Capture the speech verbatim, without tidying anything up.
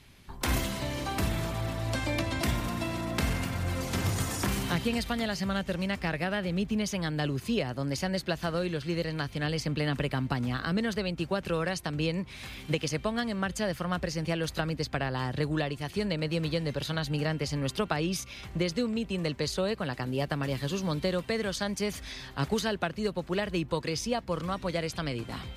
Aquí en España la semana termina cargada de mítines en Andalucía, donde se han desplazado hoy los líderes nacionales en plena precampaña. A menos de veinticuatro horas también de que se pongan en marcha de forma presencial los trámites para la regularización de medio millón de personas migrantes en nuestro país, desde un mitin del P S O E con la candidata María Jesús Montero, Pedro Sánchez acusa al Partido Popular de hipocresía por no apoyar esta medida.